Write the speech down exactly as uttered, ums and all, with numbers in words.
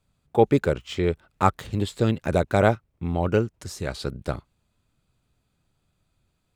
کوپِیکَر چھےٚ اکھ ہِندوستٲنۍ اداکارہ، ماڈل تہٕ سیاست دان۔